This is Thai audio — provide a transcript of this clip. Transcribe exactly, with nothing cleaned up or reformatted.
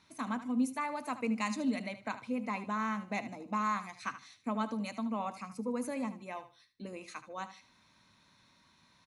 ไม่สามารถ promise ได้ว่าจะเป็นการช่วยเหลือในประเภทใดบ้างแบบไหนบ้างอะค่ะเพราะว่าตรงเนี้ยต้องรอทางซูเปอร์ไวเซอร์อย่างเดียวเลยค่ะเพราะว่า